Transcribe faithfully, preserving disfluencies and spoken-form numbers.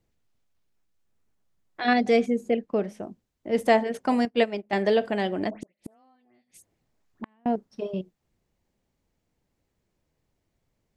Ah, ya hiciste el curso. Estás es como implementándolo con algunas personas. Ah, ok.